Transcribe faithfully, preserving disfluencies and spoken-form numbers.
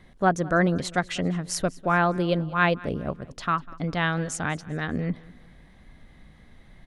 Floods of burning destruction have swept wildly and widely over the top and down the sides of the mountain.